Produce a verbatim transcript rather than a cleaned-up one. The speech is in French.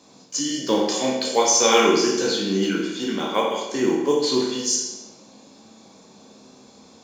Sorti dans trente-trois salles aux États-Unis, le film a rapporté au box-office.